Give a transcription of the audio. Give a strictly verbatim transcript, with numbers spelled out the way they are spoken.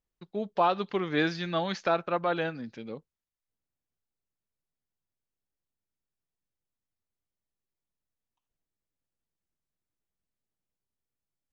culpado por vezes de não estar trabalhando, entendeu?